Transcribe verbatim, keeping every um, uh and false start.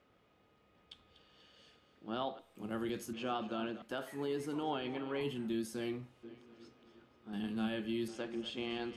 Well, whatever gets the job done, it definitely is annoying and rage-inducing. And I have used Second Chance